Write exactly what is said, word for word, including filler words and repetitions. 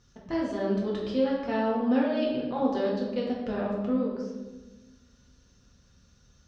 A peasant would kill a cow merely in order to get a pair of brooks.